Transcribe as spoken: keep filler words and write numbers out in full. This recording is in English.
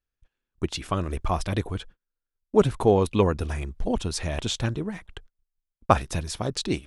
which he finally passed adequate, would have caused Laura Delane Porter's hair to stand erect. But it satisfied Steve.